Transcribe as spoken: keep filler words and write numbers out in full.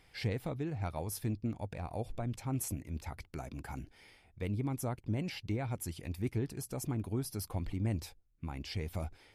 Schäfer will herausfinden, ob er auch beim Tanzen im Takt bleiben kann. Wenn jemand sagt, Mensch, der hat sich entwickelt, ist das mein größtes Kompliment, meint Schäfer.